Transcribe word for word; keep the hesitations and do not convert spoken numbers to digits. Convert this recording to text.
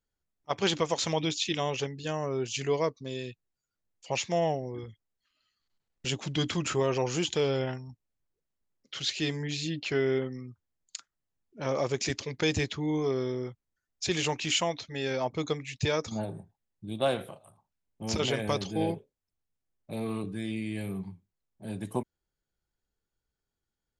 Après, j'ai pas forcément de style, hein. J'aime bien, heu, je dis le rap, mais franchement, heu, j'écoute de tout, tu vois? Genre juste, heu, tout ce qui est musique, hem, heu, avec les trompettes et tout, heu, tu sais, les gens qui chantent, mais heu, un peu comme du théâtre, Ouais, du live, heu, ça, j'aime pas mais trop. de, heu, des, hem, heu, des